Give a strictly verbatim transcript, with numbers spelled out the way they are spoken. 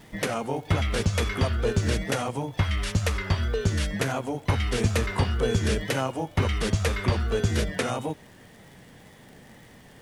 Bravo, clapete, clapete, bravo. Bravo, copete, copete, bravo, clopete, clopete, bravo.